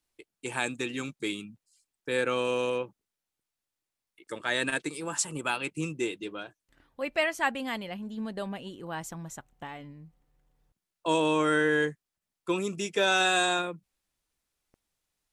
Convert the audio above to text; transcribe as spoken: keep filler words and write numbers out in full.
i-handle yung pain. Pero kung kaya nating iwasan, eh, bakit hindi, di ba? Uy, pero sabi nga nila, hindi mo daw maiiwasang masaktan. Or kung hindi ka